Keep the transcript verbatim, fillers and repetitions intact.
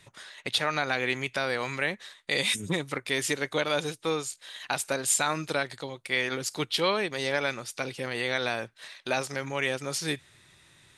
echar una lagrimita de hombre, eh, porque si recuerdas estos, hasta el soundtrack, como que lo escucho y me llega la nostalgia, me llega la, las memorias. No sé si